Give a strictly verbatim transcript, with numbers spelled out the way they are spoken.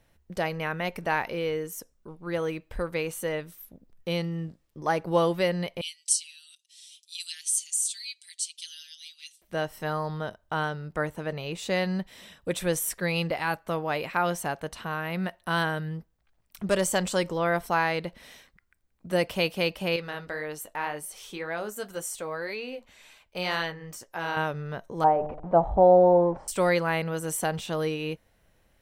dynamic that is really pervasive in like woven into U S history, particularly with the film um, Birth of a Nation, which was screened at the White House at the time, um, but essentially glorified the K K K members as heroes of the story. And um, like the whole storyline was essentially